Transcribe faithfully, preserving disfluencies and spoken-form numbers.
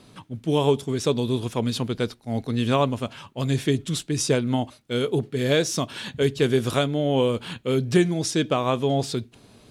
On pourra retrouver ça dans d'autres formations, peut-être qu'on, qu'on y viendra, mais enfin, en effet, tout spécialement euh, au P S, euh, qui avait vraiment euh, euh, dénoncé par avance